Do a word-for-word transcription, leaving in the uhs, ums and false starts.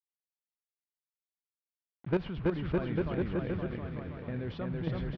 This was pretty funny, and there's some, there's some